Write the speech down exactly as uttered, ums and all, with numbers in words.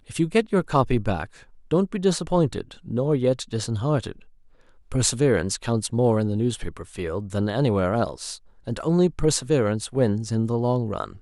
If you get your copy back, don't be disappointed, nor yet disheartened. Perseverance counts more in the newspaper field than anywhere else, and only perseverance wins in the long run.